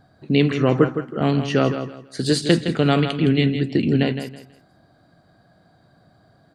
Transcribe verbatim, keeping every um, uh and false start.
named Robert Brown Job suggested economic union with the United